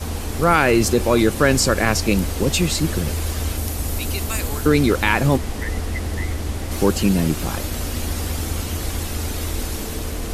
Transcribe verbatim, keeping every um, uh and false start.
Surprised if all your friends start asking, what's your secret? Begin by ordering your at-home fourteen ninety-five.